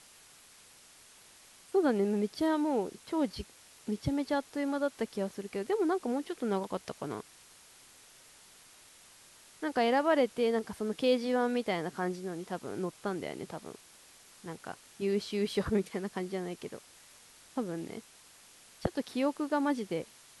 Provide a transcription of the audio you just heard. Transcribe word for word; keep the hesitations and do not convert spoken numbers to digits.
そうだね。めっちゃもう、超じ、めちゃめちゃあっという間だった気がするけど、でもなんかもうちょっと長かったかな。なんか選ばれて、なんかその掲示板みたいな感じのに多分載ったんだよね、多分。なんか、優秀賞みたいな感じじゃないけど。多分ね。ちょっと記憶がマジで